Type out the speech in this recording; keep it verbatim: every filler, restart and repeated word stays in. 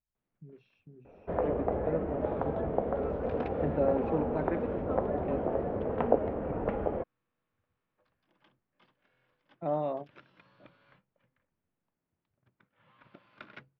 مش مش ريفت وكده، فما اعتقدش ان انت الشغل بتاعك ريفت. اه